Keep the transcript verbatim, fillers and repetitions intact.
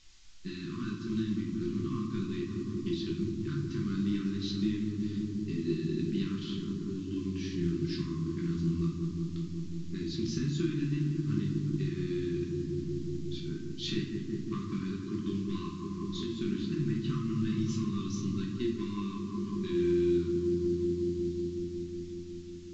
E, hayatımın en büyük bölümünü Ankara'da geçirdim. Yani temelli yerleştiğim e, bir yer olduğunu düşünüyorum şu an en azından. E, şimdi sen söyledin hani e, şey Ankara'ya kurduğum bağ sosyolojide mekanın ve insan arasındaki bağ